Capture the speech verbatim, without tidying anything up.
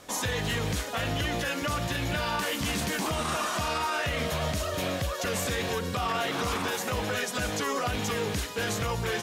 Save you, and you cannot deny he's been worth the fight. Just say goodbye, cause there's no place left to run to. There's no place